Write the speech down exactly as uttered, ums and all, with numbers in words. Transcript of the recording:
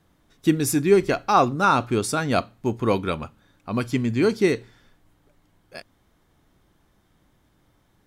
Kimisi diyor ki al ne yapıyorsan yap bu programı. Ama kimi diyor ki